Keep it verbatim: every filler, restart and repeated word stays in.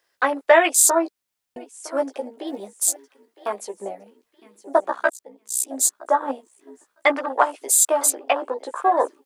I'm very sorry to inconvenience, answered Mary, but the husband seems dying, and the wife is scarcely able to crawl.